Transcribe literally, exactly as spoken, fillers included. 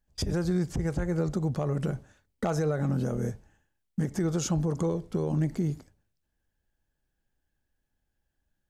সেটা যদি থেকে থাকে তাহলে তো খুব ভালো, এটা কাজে লাগানো যাবে। ব্যক্তিগত সম্পর্ক তো অনেকেই